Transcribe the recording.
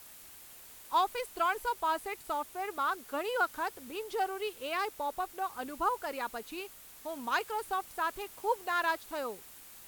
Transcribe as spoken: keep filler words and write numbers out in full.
Office ત્રણસો પાંસઠ સોફ્ટવેરમાં ઘણી વખત બિનજરૂરી એઆઈ પોપઅપનો અનુભવ કર્યા પછી હું માઈક્રોસોફ્ટ સાથે ખૂબ નારાજ થયો.